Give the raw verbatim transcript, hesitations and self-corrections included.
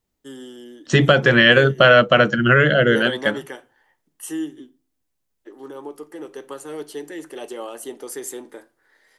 y, Sí, y para como tener, que para, para tener mejor de aerodinámica, ¿no? aerodinámica. Sí, una moto que no te pasa de ochenta y es que la llevaba a ciento sesenta.